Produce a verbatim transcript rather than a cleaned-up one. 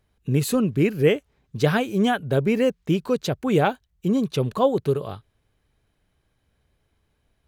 ᱱᱤᱥᱩᱱ ᱵᱤᱨ ᱨᱮ ᱡᱟᱦᱟᱸᱭ ᱤᱧᱟᱹᱜ ᱫᱟᱹᱵᱤ ᱨᱮ ᱛᱤ ᱠᱚ ᱪᱟᱯᱩᱭᱟ, ᱤᱧᱤᱧ ᱪᱚᱢᱠᱟᱣ ᱩᱛᱟᱹᱨᱚᱜᱼᱟ ᱾